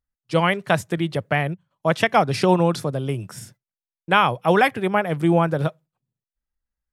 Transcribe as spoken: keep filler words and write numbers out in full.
join Custody Japan, or check out the show notes for the links. Now, I would like to remind everyone that